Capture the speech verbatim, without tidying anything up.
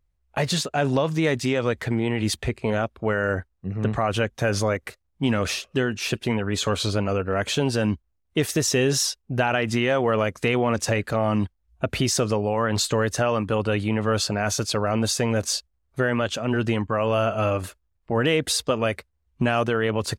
I just, I love the idea of like communities picking up where mm-hmm. the project has like, you know, sh- they're shifting the resources in other directions. And if this is that idea where like they want to take on a piece of the lore and storytell and build a universe and assets around this thing that's very much under the umbrella of Bored Apes, but like now they're able to